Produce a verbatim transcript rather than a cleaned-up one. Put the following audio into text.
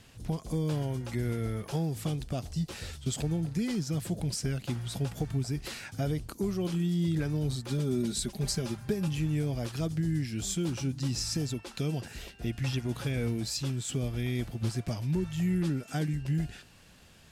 .org. Euh, en fin de partie, ce seront donc des infos-concerts qui vous seront proposés avec aujourd'hui l'annonce de ce concert de Ben Junior à Grabuge ce jeudi seize octobre, et puis j'évoquerai aussi une soirée proposée par Module à l'Ubu